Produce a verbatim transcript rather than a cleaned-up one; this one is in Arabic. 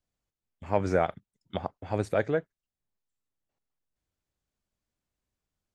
محافظ يا عم. مح- محافظ في اكلك.